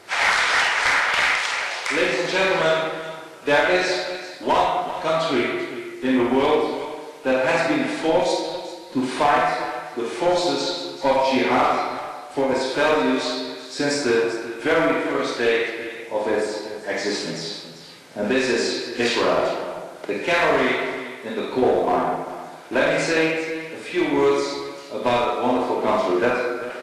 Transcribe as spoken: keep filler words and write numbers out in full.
Ladies and gentlemen, there is one country in the world that has been forced to fight the forces of jihad for its values since the very first day of its existence. And this is Israel, the canary in the coal mine. Let me say a few words about a wonderful country that